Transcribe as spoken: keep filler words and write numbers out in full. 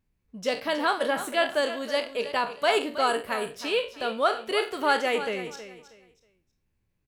जखन हम रसगर तरबूजक एकटा पैघ कौर खाइत छी तऽ मोन तृप्त भऽ जाइत अछि।